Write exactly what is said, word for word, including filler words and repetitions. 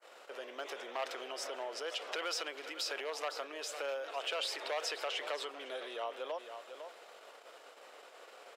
Evenimente din martie o mie nouă sute nouăzeci, trebuie să ne gândim serios dacă nu este aceeași situație ca și cazul mineriadelor.